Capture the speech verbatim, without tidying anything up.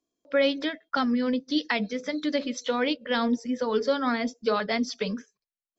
The unincorporated community adjacent to the historic grounds is also known as Jordan Springs.